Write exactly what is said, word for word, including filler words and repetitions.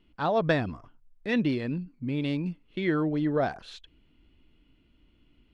Alabama, Indian, meaning here we rest.